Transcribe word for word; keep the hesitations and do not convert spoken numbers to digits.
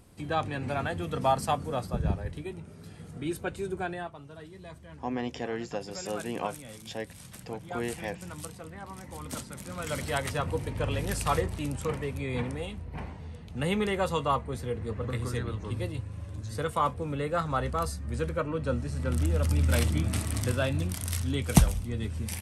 सीधा आपने अंदर आना है, जो दरबार साहब को रास्ता जा रहा है, ठीक है जी। बीस पच्चीस दुकानें आप अंदर आइए, left hand. How many calories does a serving of chai tokoe have? Number चल रहे हैं, आप हमें कॉल कर सकते हैं, हमारे लड़के आगे से आपको पिक कर लेंगे। साढ़े तीन सौ रुपये की रेंज में नहीं मिलेगा सौदा आपको इस रेट के ऊपर कहीं से भी, ठीक है जी। सिर्फ आपको मिलेगा हमारे पास, विजिट कर लो जल्दी से जल्दी और अपनी वैरायटी डिजाइनिंग लेकर जाओ। ये देखिए